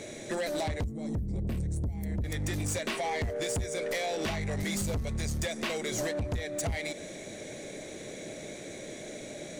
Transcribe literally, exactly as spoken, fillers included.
Cigarette lighters while your clip is expired and it didn't set fire. This isn't L Light or Misa, but this death note is written dead tiny.